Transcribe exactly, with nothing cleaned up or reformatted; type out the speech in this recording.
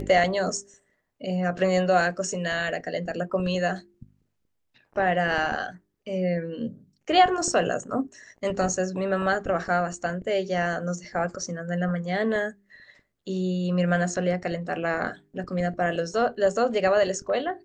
años eh, aprendiendo a cocinar, a calentar la comida para em, criarnos solas, ¿no? Entonces mi mamá trabajaba bastante, ella nos dejaba cocinando en la mañana y mi hermana solía calentar la, la comida para los dos. Las dos llegaba de la escuela